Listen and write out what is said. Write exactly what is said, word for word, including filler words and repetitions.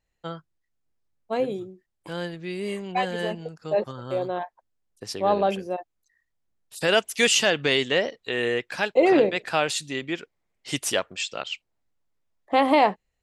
Ah, Ay. Güzel güzel. Çok kalbinden güzel kopan. söylüyorsun ha. Teşekkür ederim Vallahi canım. güzel. Ferhat Göçerbeyle e, Kalp Evet. Kalbe Karşı diye bir hit yapmışlar. He he.